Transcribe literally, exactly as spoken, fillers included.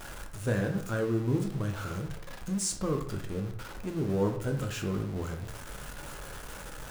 Then I removed my hand and spoke to him in a warm and assuring way.